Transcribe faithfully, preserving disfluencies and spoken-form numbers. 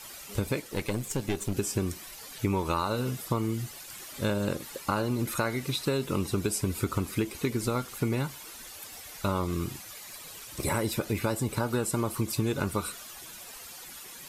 Perfekt, ergänzt, hat jetzt ein bisschen die Moral von äh, allen in Frage gestellt und so ein bisschen für Konflikte gesorgt, für mehr. Ähm, ja, ich, ich weiß nicht, Kaguya-sama funktioniert einfach